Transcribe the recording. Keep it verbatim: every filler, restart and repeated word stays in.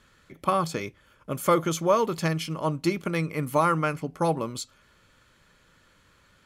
Party and focus world attention on deepening environmental problems